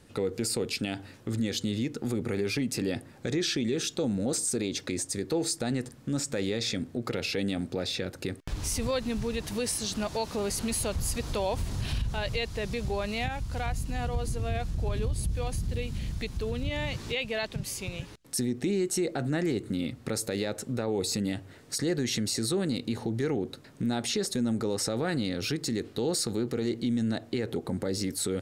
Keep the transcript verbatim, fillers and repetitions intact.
Песочня. Внешний вид выбрали жители. Решили, что мост с речкой из цветов станет настоящим украшением площадки. Сегодня будет высажено около восьмисот цветов. Это бегония красная, розовая, колюс пестрый, петуния и агератум синий. Цветы эти однолетние, простоят до осени. В следующем сезоне их уберут. На общественном голосовании жители ТОС выбрали именно эту композицию.